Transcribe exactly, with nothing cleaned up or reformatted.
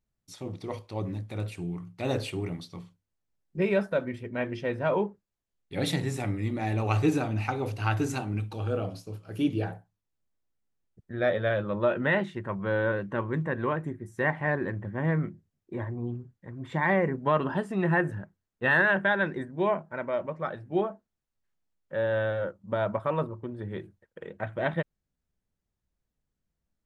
مصطفى بتروح تقعد هناك ثلاث شهور، ثلاث شهور يا مصطفى. ليه يا اسطى؟ مش ما- مش هيزهقوا؟ يا باشا هتزهق من ايه؟ ما لو هتزهق من حاجه فهتزهق من القاهره يا مصطفى اكيد يعني. لا اله الا الله. ماشي. طب طب انت دلوقتي في الساحل، انت فاهم يعني؟ مش عارف برضه، حاسس اني هزهق. يعني انا فعلا اسبوع، انا ب- بطلع اسبوع، أه ب- بخلص بكون زهقت في اخر